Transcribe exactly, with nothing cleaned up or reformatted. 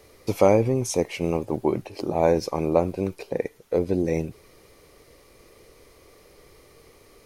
The surviving section of the wood lies on London clay overlain.